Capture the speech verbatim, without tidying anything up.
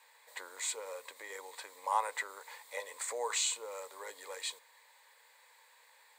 Uh, to be able to monitor and enforce uh, the regulations.